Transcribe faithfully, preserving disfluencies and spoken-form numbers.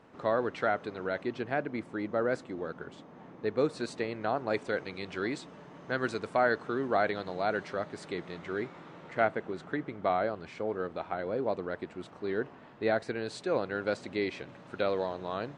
car were trapped in the wreckage and had to be freed by rescue workers. They both sustained non-life-threatening injuries. Members of the fire crew riding on the ladder truck escaped injury. Traffic was creeping by on the shoulder of the highway while the wreckage was cleared. The accident is still under investigation. For Delaware Online,